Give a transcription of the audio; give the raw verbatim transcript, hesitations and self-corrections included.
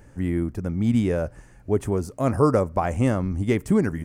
interview to the media, which was unheard of by him. He gave two interviews